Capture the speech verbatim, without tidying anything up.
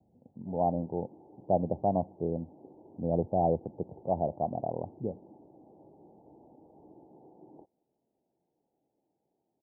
mua niinku, tai mitä sanottiin, niin oli sää just, että kahdella kameralla. Joo.